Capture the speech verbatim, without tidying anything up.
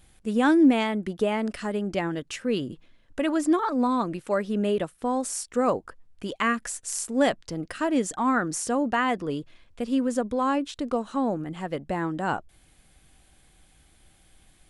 The young man began cutting down a tree, but it was not long before he made a false stroke. The axe slipped and cut his arm so badly that he was obliged to go home and have it bound up.